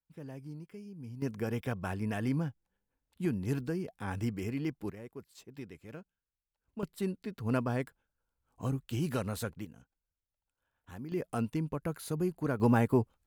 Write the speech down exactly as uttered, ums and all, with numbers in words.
का लागि निकै मेहनत गरेका बालीनालीमा यो निर्दयी आँधीबेहरीले पुर्याएको क्षति देखेर म चिन्तित हुनबाहेक अरू केही गर्न सक्दिनँ। हामीले अन्तिम पटक सबै कुरा गुमाएको